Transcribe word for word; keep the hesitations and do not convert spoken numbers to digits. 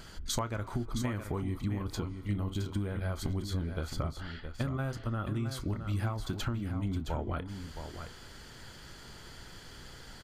So I got a cool command for you if you wanted to, you know, just do that and have some widgets on your desktop. And last but not least would be how to turn your menu bar white.